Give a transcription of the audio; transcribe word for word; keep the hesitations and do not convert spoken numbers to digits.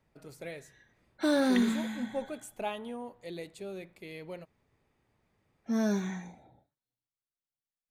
Otros tres. Se me hizo un poco extraño el hecho de que, bueno,